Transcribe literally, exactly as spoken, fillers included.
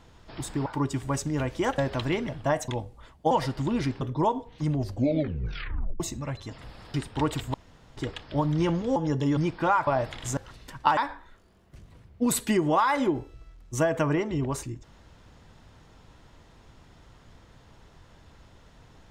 успел против восьми ракет за это время дать гром. Он может выжить под гром, ему в голову восемь ракет. Жить против ракет. Он не мог мне дает никак. А я успеваю за это время его слить.